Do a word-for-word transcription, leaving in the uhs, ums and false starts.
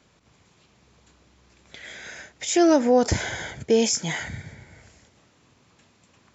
пчеловод песня